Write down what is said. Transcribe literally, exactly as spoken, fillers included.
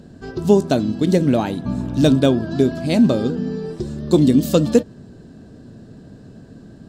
vô tận của nhân loại lần đầu được hé mở, cùng những phân tích